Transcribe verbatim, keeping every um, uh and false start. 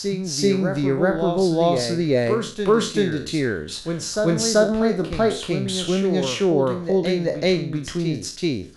Seeing the, Seeing irreparable, the irreparable loss of the egg, burst into, burst into tears, tears when suddenly, when suddenly the pike came swimming ashore, holding the egg between its teeth.